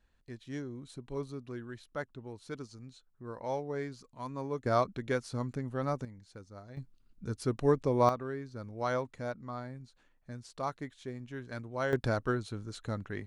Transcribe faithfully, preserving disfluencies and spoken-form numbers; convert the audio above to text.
It's you, supposedly respectable citizens, who are always on the lookout to get something for nothing, says I, that support the lotteries and wildcat mines and stock exchangers and wiretappers of this country.